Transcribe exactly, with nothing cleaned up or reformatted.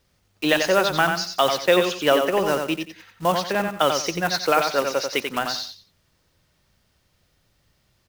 I les seves mans, els peus i el treu del pit mostren els signes clars dels estigmes.